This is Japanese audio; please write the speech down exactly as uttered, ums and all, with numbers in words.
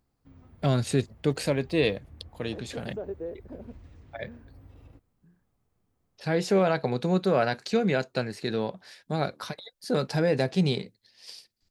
あの、説得されて、これ行くしかない。説得されて。はい。最初はなんかもともとはなんか興味あったんですけど、まあ、カニスのためだけに、